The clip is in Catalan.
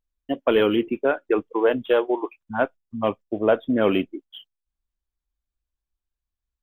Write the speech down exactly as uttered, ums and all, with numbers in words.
paleolítica i el trobem ja evolucionat en els poblats neolítics.